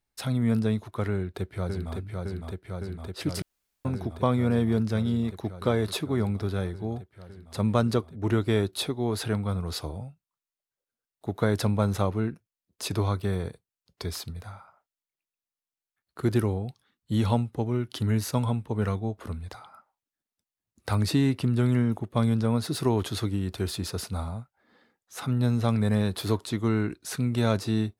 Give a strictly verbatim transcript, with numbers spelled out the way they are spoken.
상임위원장이 국가를 대표하지만, 대표하지만, 대표하지만, 실제 국방위원회 위원장이 국가의 최고 영도자이고 전반적 무력의 최고 사령관으로서 국가의 전반 사업을 지도하게 됐습니다. 그 뒤로 이 헌법을 김일성 헌법이라고 부릅니다. 당시 김정일 국방위원장은 스스로 주석이 될 수 있었으나 삼 년상 내내 주석직을 승계하지